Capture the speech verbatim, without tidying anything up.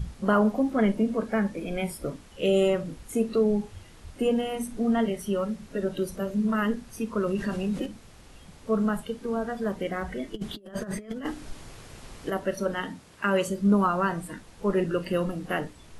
va un componente importante en esto. Eh, si tú tienes una lesión, pero tú estás mal psicológicamente, por más que tú hagas la terapia y quieras hacerla, la persona a veces no avanza por el bloqueo mental.